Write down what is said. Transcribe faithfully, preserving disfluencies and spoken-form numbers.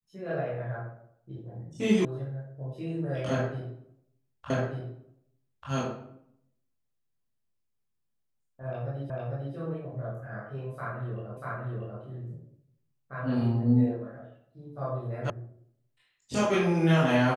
ชื่ออะไรนะครับพี่ผมชื่อยูรู้ใช่ไหมครับผมชื่อเนยครับพี่ครับพี่ครับเอ่อพอดีพอดีช่วงนี้ผมแบบหาเพลงฟังอยู่ครับฟังอยู่ครับพี่ฟังอืเพลงเดิมๆมอะครับพี่พอมีแนะนชอบเป็นแนวไหนครับ